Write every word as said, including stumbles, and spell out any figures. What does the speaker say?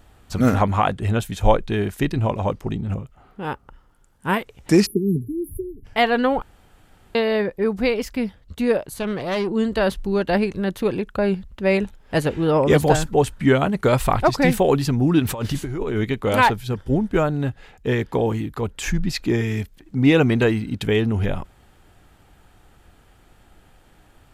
som ja. har et henholdsvis højt øh, fedtindhold og højt proteinindhold. Ja. Nej. Det er stort. Er der nogle øh, europæiske dyr, som er i udendørsbure, der helt naturligt går i dvale? Altså udover ja, vores, vores bjørne gør faktisk. Okay. De får ligesom muligheden for, og de behøver jo ikke at gøre. Så, så brunbjørnene øh, går, går typisk øh, mere eller mindre i, i dvale nu her.